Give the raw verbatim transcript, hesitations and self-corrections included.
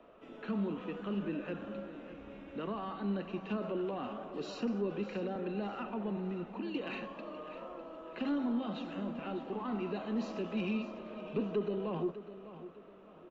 كمل في قلب العبد لرأى أن كتاب الله والسلوى بكلام الله أعظم من كل أحد. كلام الله سبحانه وتعالى القرآن إذا أنست به بدد الله